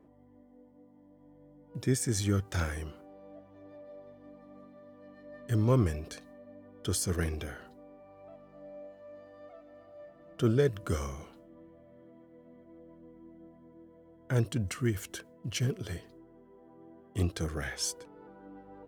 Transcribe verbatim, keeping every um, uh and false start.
This is your time, a moment to surrender, to let go, and to drift gently into rest.